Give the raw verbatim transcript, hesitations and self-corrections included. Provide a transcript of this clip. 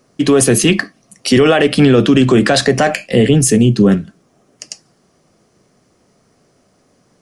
Amaitu ez ezik, kirolarekin loturiko ikasketak egin zenituen.